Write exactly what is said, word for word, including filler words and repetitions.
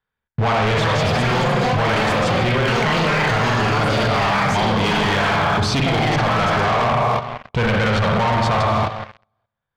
Bwana Yesu asifiwe. Bwana Yesu asifiwe. Katika maombi ya usiku kabla ya kulala, tuende mbele za Bwana sasa.